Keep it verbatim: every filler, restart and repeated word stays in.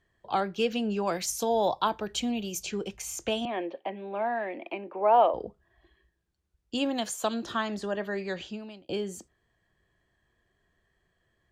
are giving your soul opportunities to expand and learn and grow. Even if sometimes whatever your human is